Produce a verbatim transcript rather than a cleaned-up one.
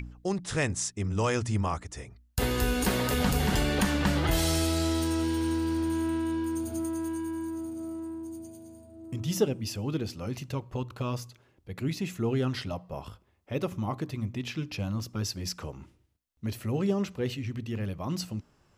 und Trends im Loyalty Marketing. In dieser Episode des Loyalty Talk Podcast begrüße ich Florian Schlappach, Head of Marketing and Digital Channels bei Swisscom. Mit Florian spreche ich über die Relevanz von